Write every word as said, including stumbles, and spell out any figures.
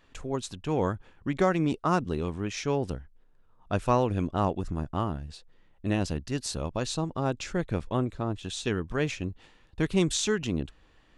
towards the door, regarding me oddly over his shoulder. I followed him out with my eyes, and as I did so, by some odd trick of unconscious cerebration, there came surging into